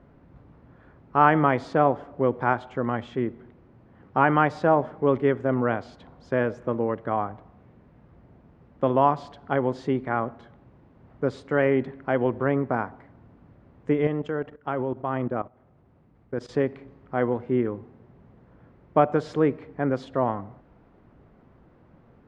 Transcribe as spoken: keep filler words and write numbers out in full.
I myself will pasture my sheep. I myself will give them rest, says the Lord God. The lost I will seek out, the strayed I will bring back, the injured I will bind up, the sick I will heal, but the sleek and the strong